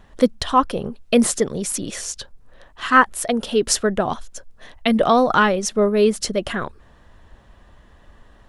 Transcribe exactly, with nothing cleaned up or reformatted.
The talking instantly ceased. Hats and capes were doffed, and all eyes were raised to the count.